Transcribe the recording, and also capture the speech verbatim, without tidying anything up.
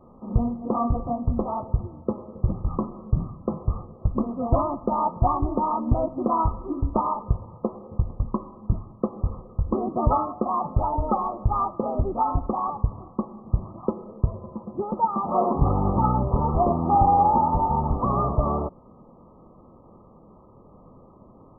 Against the unprofessional body. Nigga won't stop running on making up two spots. Nigga won't stop running on stop, baby, don't stop. You gotta move on to the floor.